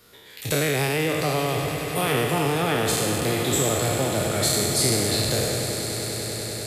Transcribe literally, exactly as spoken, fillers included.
Ja meillähän ei ole aina, vaan ainoastaan kehitty suoraan podcastiin siinä mielessä, että